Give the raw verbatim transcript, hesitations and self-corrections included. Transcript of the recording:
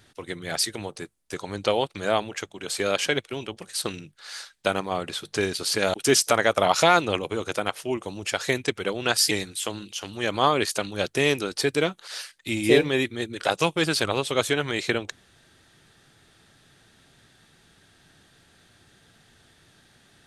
Porque me, así como te, te comento a vos, me daba mucha curiosidad allá y les pregunto, ¿por qué son tan amables ustedes? O sea, ustedes están acá trabajando, los veo que están a full con mucha gente, pero aún así eh, son, son muy amables, están muy atentos, etcétera. Y él Sí, me, di- me- me- las dos veces, en las dos ocasiones me dijeron